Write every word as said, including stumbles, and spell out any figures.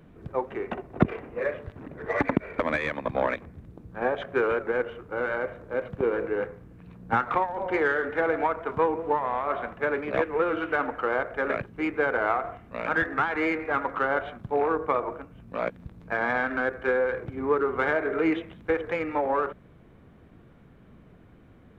Okay. Yes? They're going in at seven a m in the morning. That's good. That's uh, that's, that's good. Uh, now call Pierre and tell him what the vote was, and tell him he yep. didn't lose a Democrat. Tell right. him to feed that out. Right. one hundred ninety-eight Democrats and four Republicans. Right. And that uh, you would have had at least fifteen more.